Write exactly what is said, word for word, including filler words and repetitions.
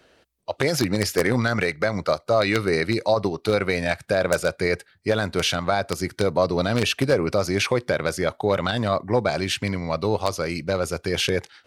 A pénzügyminisztérium nemrég bemutatta a jövő évi adótörvények tervezetét. Jelentősen változik több adó nem, és kiderült az is, hogy tervezi a kormány a globális minimumadó hazai bevezetését.